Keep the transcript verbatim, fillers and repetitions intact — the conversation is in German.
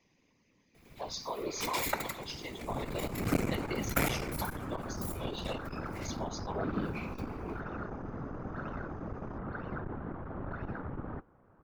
Das Kommissariat steht heute im westlichen orthodoxen Kirche des Moskauer Kirchen.